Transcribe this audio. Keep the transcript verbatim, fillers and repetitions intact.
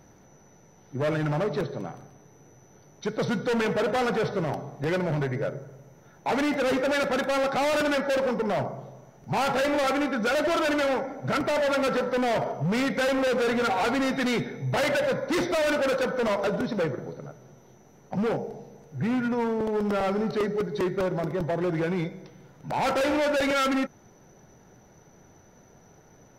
ఇవాళ నేను మనవి చేస్తున్నా, చిత్తశుద్ధితో మేము పరిపాలన చేస్తున్నాం. జగన్మోహన్ రెడ్డి గారు అవినీతి రహితమైన పరిపాలన కావాలని మేము కోరుకుంటున్నాం. మా టైంలో అవినీతి జరగకూడదని మేము ఘంటాపదంగా చెప్తున్నాం. మీ టైంలో జరిగిన అవినీతిని బయటకు తీస్తామని కూడా చెప్తున్నాం. అది చూసి భయపడిపోతున్నారు. అమ్మో వీళ్ళు అవినీతి చేయకపోతే చేయకపోయారు, మనకేం పర్లేదు, కానీ మా టైంలో జరిగిన అవినీతి